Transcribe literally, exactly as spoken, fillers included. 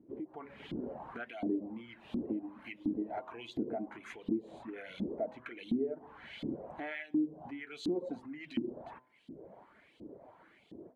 people that are in need in, in, across the country for this uh, particular year, and the resources needed